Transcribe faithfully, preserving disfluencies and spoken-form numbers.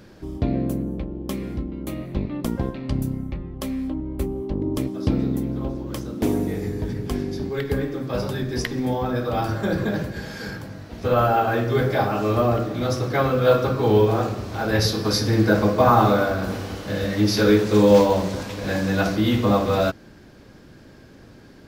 Sicuramente un passo di testimone tra, tra i due Carlo, no? Il nostro Carlo Alberto Cova, adesso presidente a Papar, eh, inserito eh, nella FIPAV.